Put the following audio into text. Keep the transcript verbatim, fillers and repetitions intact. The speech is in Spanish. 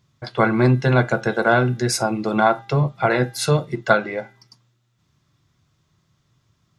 Actualmente en la catedral de San Donato, Arezzo, Italia.